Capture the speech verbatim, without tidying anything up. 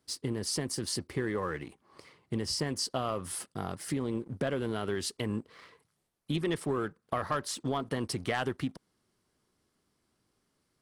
in a sense of superiority, in a sense of uh, feeling better than others. And even if we're, our hearts want then to gather people